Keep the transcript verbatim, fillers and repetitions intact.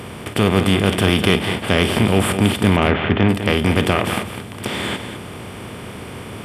aber die Erträge reichen oft nicht einmal für den Eigenbedarf.